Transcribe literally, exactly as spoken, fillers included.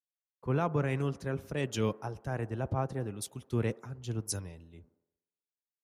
Collabora inoltre al fregio "Altare della Patria" dello scultore Angelo Zanelli.